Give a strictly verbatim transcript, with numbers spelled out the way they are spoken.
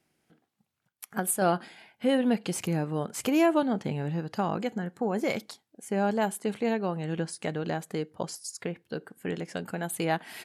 Alltså hur mycket skrev hon? Skrev hon någonting överhuvudtaget när det pågick? Så jag läste ju flera gånger och luskade och läste i postscript för att liksom kunna se